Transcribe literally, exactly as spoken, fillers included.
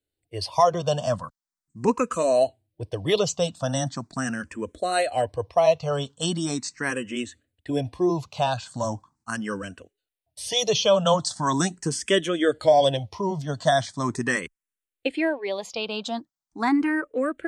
is harder than ever. Book a call with the Real Estate Financial Planner to apply our proprietary eighty-eight strategies to improve cash flow on your rental. See the show notes for a link to schedule your call and improve your cash flow today. If you're a real estate agent, lender, or